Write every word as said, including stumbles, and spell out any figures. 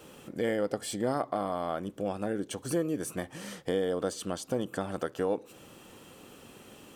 えー、私が日本を離れる直前にですね、えー、お出ししました日刊ハナタ今日